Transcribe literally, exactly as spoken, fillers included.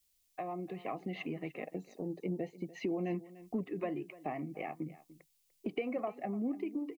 ähm, durchaus eine schwierige ist und Investitionen gut überlegt sein werden. Ich denke, was ermutigend